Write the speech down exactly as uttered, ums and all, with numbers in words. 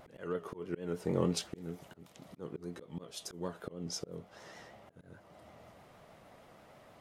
error code or anything on screen. I've not really got much to work on, so uh,